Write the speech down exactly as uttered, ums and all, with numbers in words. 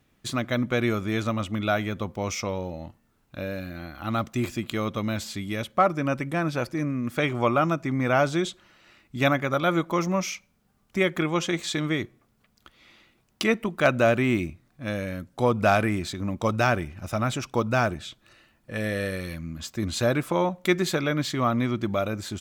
να κάνει περιοδίες, να μας μιλάει για το πόσο ε, αναπτύχθηκε ο τομέας της υγείας. Πάρτε να την κάνεις αυτήν fake βολά, να τη μοιράζεις για να καταλάβει ο κόσμος τι ακριβώς έχει συμβεί. Και του Κανταρί, ε, Κονταρί, συγγνώμη, Κοντάρι, Αθανάσιος Κοντάρης, ε, στην Σέριφο, και της Ελένης Ιωαννίδου την παρέτηση